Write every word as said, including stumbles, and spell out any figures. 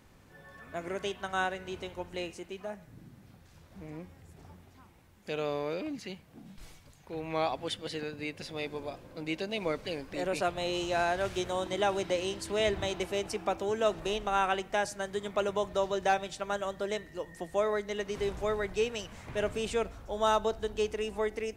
Nag-rotate na nga rin dito yung complexity, Dan. Hmm. Pero, we'll see. Kung makapush pa sila dito sa may baba. Nandito na yung Morphling. Pero sa may, uh, ano, ginoo nila with the Ainswell, may defensive patulog. Bane makakaligtas. Nandun yung palubog. Double damage naman onto Limp. Forward nila dito yung forward gaming. Pero Fissure, umabot dun kay three four three.